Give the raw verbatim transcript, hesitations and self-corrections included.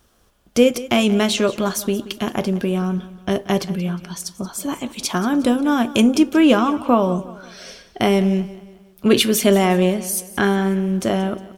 Did a measure up last week at Edinburgh, uh, Edinburgh Festival. I say that every time, don't I? Indie Brian Crawl, um, which was hilarious. And uh,